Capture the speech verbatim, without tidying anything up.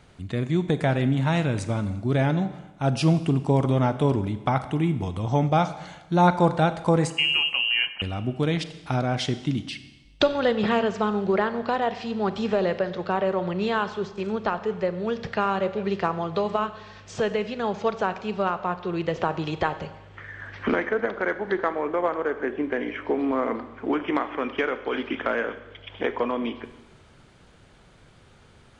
Interviu pe care Mihai Răzvan Ungureanu, adjunctul coordonatorului pactului Bodo Hombach, l-a acordat corespondenței la București, Ara Șeptilici. Domnule Mihai Răzvan Ungureanu, care ar fi motivele pentru care România a susținut atât de mult ca Republica Moldova să devină o forță activă a Pactului de Stabilitate? Noi credem că Republica Moldova nu reprezintă nici cum ultima frontieră politică economică